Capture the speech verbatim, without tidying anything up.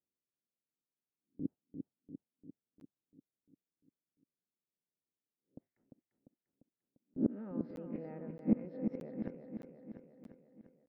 No, sí, claro, sí, eso es cierto.